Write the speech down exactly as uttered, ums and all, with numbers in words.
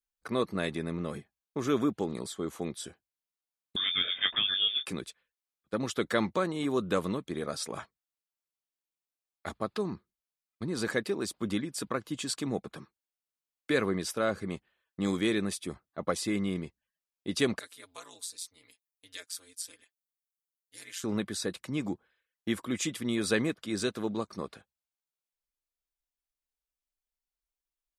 Кнот, найденный мной, уже выполнил свою функцию. Кинуть, потому что компания его давно переросла. А потом мне захотелось поделиться практическим опытом. Первыми страхами, неуверенностью, опасениями и тем, как я боролся с ними, идя к своей цели. Я решил написать книгу и включить в нее заметки из этого блокнота.